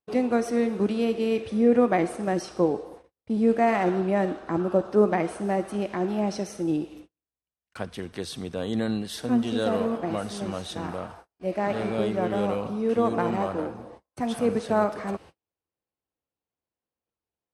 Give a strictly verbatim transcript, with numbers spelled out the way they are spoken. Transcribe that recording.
모든 것을 무리에게 비유로 말씀하시고 비유가 아니면 아무것도 말씀하지 아니하셨으니. 같이 읽겠습니다. 이는 선지자로, 선지자로 말씀하신 바 내가, 내가 입을 열어, 열어 비유로 말하고 창세부터 강